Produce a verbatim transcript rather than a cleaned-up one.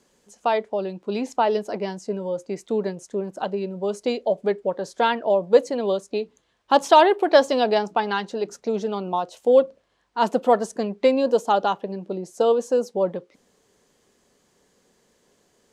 Fired following police violence against university students. Students at the University of Witwatersrand, or W I T S University, had started protesting against financial exclusion on March fourth. As the protests continued, the South African Police Services were deployed.